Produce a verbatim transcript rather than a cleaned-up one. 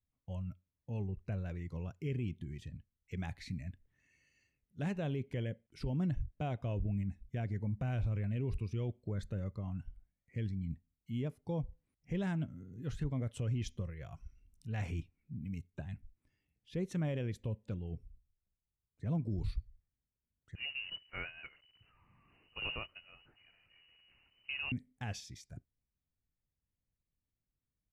on ollut tällä viikolla erityisen emäksinen. Lähdetään liikkeelle Suomen pääkaupungin jääkiekon pääsarjan edustusjoukkueesta, joka on Helsingin I F K. Heillähän, jos hiukan katsoo historiaa, lähi nimittäin, seitsemän edellistä ottelua, siellä on kuusi. Ässistä.